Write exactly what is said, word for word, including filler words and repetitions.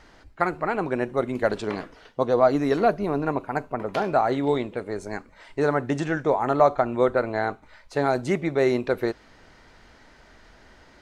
Connect பண்ணால் நமக்கு networking கிடச்சிருங்க. ஓகேவா? இது எல்லாத்தையும் வந்து நம்ம கனெக்ட் பண்ணுறது தான் இந்த ஐஓ இன்டர்ஃபேஸுங்க. இது நம்ம டிஜிட்டல் டு அனலாக் கன்வெர்ட்டருங்க. சரிங்களா? GB by interface